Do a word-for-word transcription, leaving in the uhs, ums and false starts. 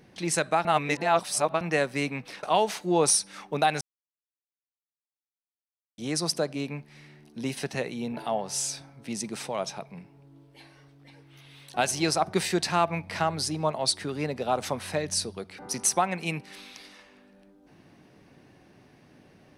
ließ er Balaam mit der der wegen Aufruhrs und eines Jesus dagegen lieferte er ihn aus, wie sie gefordert hatten. Als sie Jesus abgeführt haben, kam Simon aus Kyrene gerade vom Feld zurück. Sie zwangen ihn,